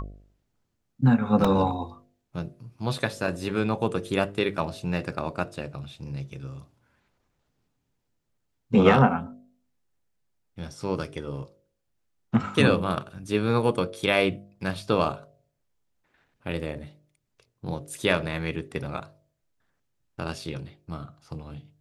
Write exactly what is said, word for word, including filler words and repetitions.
なるほだから、ど。まあ、もしかしたら自分のこと嫌ってるかもしんないとか分かっちゃうかもしんないけど、まあ、嫌だな。いや、そうだけど、けどまあ、自分のこと嫌いな人は、あれだよね。もう付き合うのやめるっていうのが正しいよね。まあ、その、